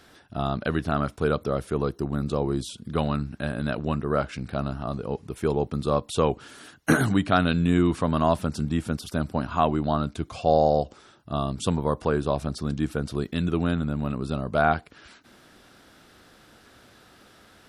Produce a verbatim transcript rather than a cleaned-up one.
Um, every time I've played up there, I feel like the wind's always going in that one direction, kind of how the, the field opens up. So we kind of knew from an offense and defensive standpoint how we wanted to call um, some of our plays offensively and defensively into the wind, and then when it was in our back.